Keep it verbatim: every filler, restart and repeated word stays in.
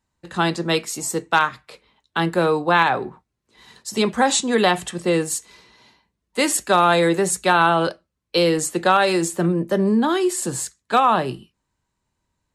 It kind of makes you sit back and go, wow. So the impression you're left with is this guy or this gal is, the guy is the, the nicest guy.